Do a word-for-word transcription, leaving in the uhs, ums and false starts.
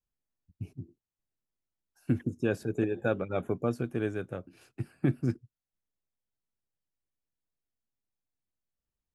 Tu as sauté l'étape, il ne faut pas sauter les étapes.